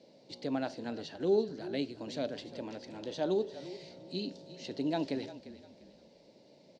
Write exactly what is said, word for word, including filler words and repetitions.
Sistema Nacional de Salud, la ley que consagra el Sistema Nacional de Salud, y se tengan que